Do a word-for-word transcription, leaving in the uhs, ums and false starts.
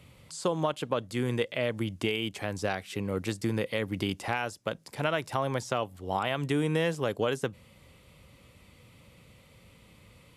so much about doing the everyday transaction or just doing the everyday task, but kind of like telling myself why I'm doing this, like what is the